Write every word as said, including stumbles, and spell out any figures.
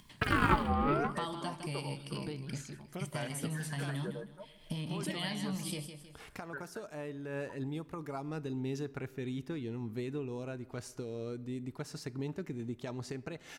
pautas che, che, che establecimos ahí, ¿no? Eh, in generale siamo sì. Carlo, questo è il, è il mio programma del mese preferito. Io non vedo l'ora di questo, di, di questo segmento che dedichiamo sempre